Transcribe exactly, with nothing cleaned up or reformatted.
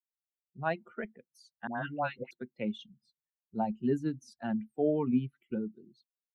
like crickets and like expectations, like lizards and four-leaf clovers.